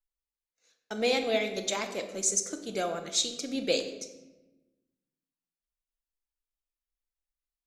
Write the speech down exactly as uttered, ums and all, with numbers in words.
A man wearing a jacket places cookie dough on a sheet to be baked.